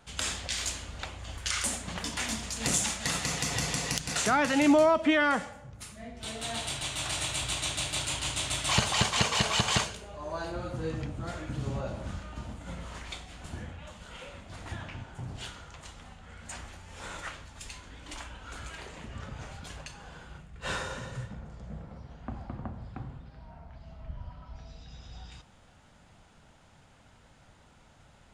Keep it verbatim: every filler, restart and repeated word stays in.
Guys, I need more up here. All I know is they've been running to the left.